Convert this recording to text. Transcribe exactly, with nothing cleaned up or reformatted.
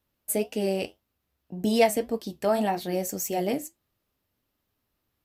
Sé que vi hace poquito en las redes sociales